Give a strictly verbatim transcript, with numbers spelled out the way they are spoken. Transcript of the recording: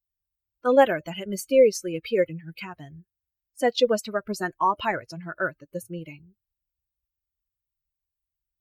The letter that had mysteriously appeared in her cabin said she was to represent all pirates on her Earth at this meeting.